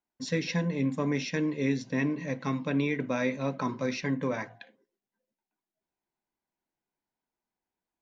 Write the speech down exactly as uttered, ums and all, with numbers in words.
Transition information is then accompanied by a compulsion to act.